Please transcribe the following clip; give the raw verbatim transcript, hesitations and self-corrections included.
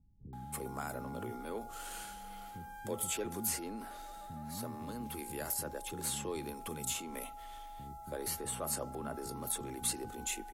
Voi mare numerul meu, pot cel puțin să mântui viața de acel soi de întunecime care este soața bună a dezmățului lipsit de principii.